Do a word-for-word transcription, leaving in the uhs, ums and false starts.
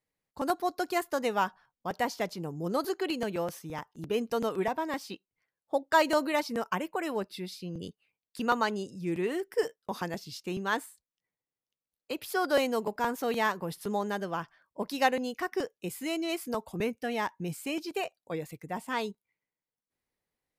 このポッドキャストでは私たちのものづくりの様子やイベントの裏話、北海道暮らしのあれこれを中心に気ままにゆるーくお話ししています。エピソードへのご感想やご質問などはお気軽に各 エスエヌエス のコメントやメッセージでお寄せください。